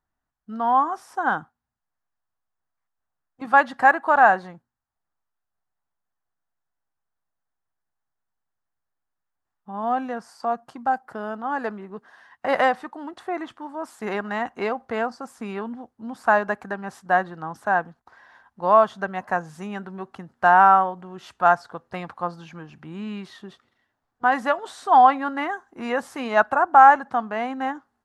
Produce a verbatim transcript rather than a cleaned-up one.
Nossa! E vai de cara e coragem? Olha só que bacana. Olha, amigo, eh eh, fico muito feliz por você, né. Eu penso assim, eu não não saio daqui da minha cidade não, sabe. Gosto da minha casinha, do meu quintal, do espaço que eu tenho por causa dos meus bichos, mas é um sonho, né. E assim, é trabalho também, né.